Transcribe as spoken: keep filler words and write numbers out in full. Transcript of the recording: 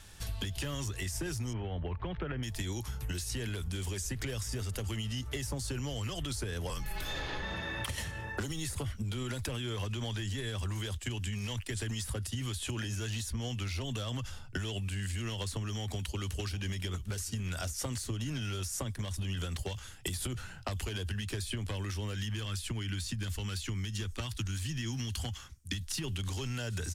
Les quinze et seize novembre. Quant à la météo, le ciel devrait s'éclaircir cet après-midi essentiellement au nord de Sèvres. Le ministre de l'Intérieur a demandé hier l'ouverture d'une enquête administrative sur les agissements de gendarmes lors du violent rassemblement contre le projet de méga-bassine à Sainte-Soline le cinq mars deux mille vingt-trois. Et ce, après la publication par le journal Libération et le site d'information Mediapart de vidéos montrant des tirs de grenades